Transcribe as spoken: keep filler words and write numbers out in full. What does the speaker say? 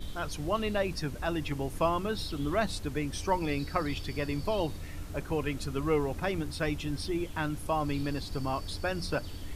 That's one in eight of eligible farmers, and the rest are being strongly encouraged to get involved, according to the Rural Payments Agency and Farming Minister Mark Spencer.